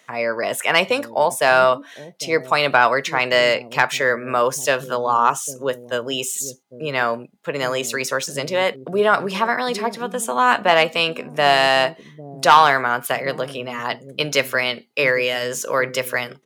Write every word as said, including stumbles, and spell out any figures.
higher risk. And I think also to your point about we're trying to capture most of the loss with the least, you know, putting the least resources into it. We don't, we haven't really talked about this a lot, but I think the dollar amounts that you're looking at in different areas or different